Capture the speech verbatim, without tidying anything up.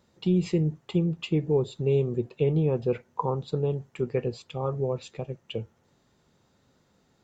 It is in Tim Tebow's name with any other consonant to get a Star Wars character.